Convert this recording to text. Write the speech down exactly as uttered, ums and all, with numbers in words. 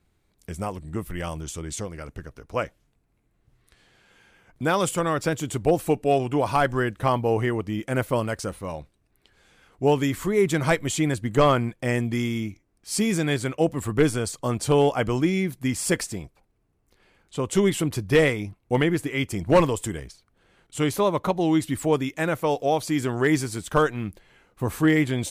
It's not looking good for the Islanders, so they certainly got to pick up their play. Now let's turn our attention to both football. We'll do a hybrid combo here with the N F L and X F L. Well, the free agent hype machine has begun, and the season isn't open for business until, I believe, the sixteenth. So two weeks from today, or maybe it's the eighteenth, one of those two days. So you still have a couple of weeks before the N F L offseason raises its curtain for free agents